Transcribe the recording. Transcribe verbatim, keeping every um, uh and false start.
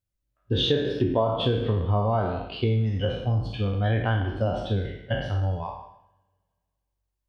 The ship's departure from Hawaii came in response to a maritime disaster at Samoa.